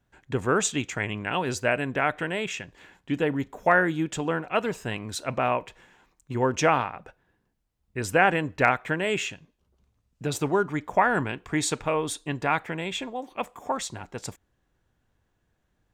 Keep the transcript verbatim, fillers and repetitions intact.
Diversity training now, is that indoctrination? Do they require you to learn other things about your job? Is that indoctrination? Does the word requirement presuppose indoctrination? Well, of course not. That's a